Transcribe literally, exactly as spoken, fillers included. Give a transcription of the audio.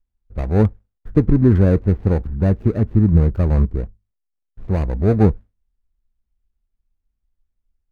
того, что приближается срок сдачи очередной колонки. Слава Богу,